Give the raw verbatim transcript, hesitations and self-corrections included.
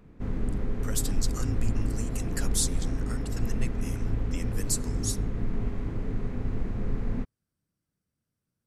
Preston's unbeaten league and cup season earned them the nickname the Invincibles.